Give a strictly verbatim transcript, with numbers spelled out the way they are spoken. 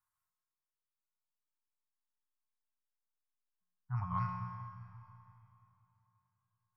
Ah, madonna.